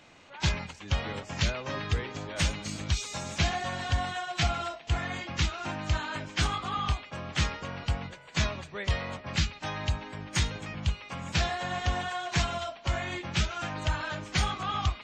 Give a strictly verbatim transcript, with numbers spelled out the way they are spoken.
This is your celebration. Celebrate good times. Come on. Let's celebrate. Celebrate good times. Come on.